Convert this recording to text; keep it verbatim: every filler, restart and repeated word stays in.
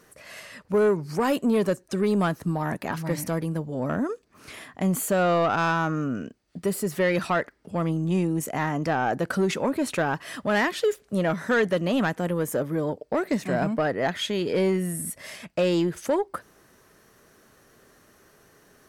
We're right near the three-month mark after right. starting the war. And so um, this is very heartwarming news. And uh, the Kalush Orchestra, when I actually you know heard the name, I thought it was a real orchestra, mm-hmm. but it actually is a folk